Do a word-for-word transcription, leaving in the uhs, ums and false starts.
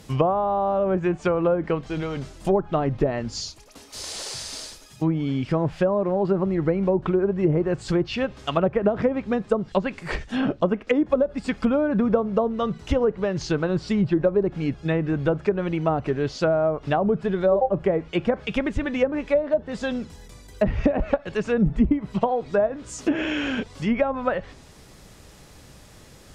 Waarom is dit zo leuk om te doen? Fortnite Dance. Oei, gewoon fel roze van die rainbow kleuren die heet het switchen. Maar dan, dan geef ik mensen dan... Als ik, als ik epileptische kleuren doe, dan, dan, dan kill ik mensen met een seizure. Dat wil ik niet. Nee, dat, dat kunnen we niet maken. Dus, uh, nou moeten we wel... Oké, okay, ik, heb, ik heb iets in mijn D M gekregen. Het is een... het is een default dance. Die gaan we...